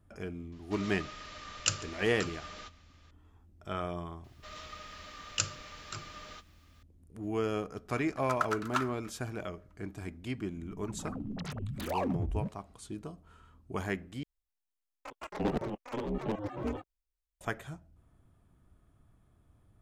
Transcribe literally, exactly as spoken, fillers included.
الغلمان العيال يعني. آه والطريقة أو المانيوال سهلة أوي. أنت هتجيب الأنثى اللي هو الموضوع بتاع القصيدة، وهتجيب فاكهة